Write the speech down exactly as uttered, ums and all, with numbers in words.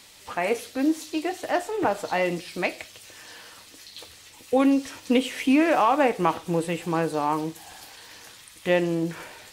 preisgünstiges Essen, was allen schmeckt und nicht viel Arbeit macht, muss ich mal sagen. Denn